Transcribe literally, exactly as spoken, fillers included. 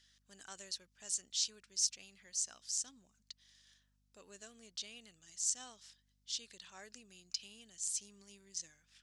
When others were present, she would restrain herself somewhat, but with only Jane and myself, she could hardly maintain a seemly reserve.